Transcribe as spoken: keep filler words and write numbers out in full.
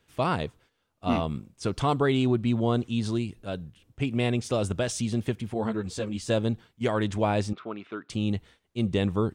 five. Um, hmm. So Tom Brady would be one easily. Uh, Peyton Manning still has the best season, five thousand four hundred seventy-seven yardage-wise in twenty thirteen in Denver.